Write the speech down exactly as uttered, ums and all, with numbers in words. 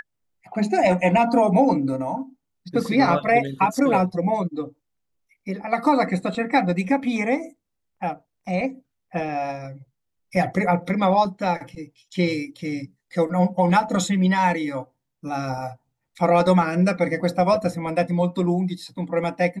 Questo è, è un altro mondo, no? Questo qui apre, apre un altro mondo. E la, la cosa che sto cercando di capire uh, è, uh, è la pr- prima volta che, che, che, che ho, un, ho un altro seminario, la, farò la domanda, perché questa volta siamo andati molto lunghi, c'è stato un problema tecnico.